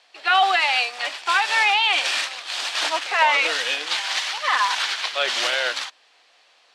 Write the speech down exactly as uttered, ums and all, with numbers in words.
Going. It's farther in. Okay. Farther in? Yeah. Like where?